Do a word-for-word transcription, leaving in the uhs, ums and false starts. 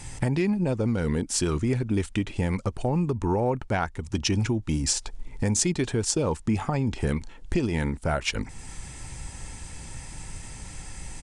and in another moment Sylvia had lifted him upon the broad back of the gentle beast, and seated herself behind him, pillion fashion.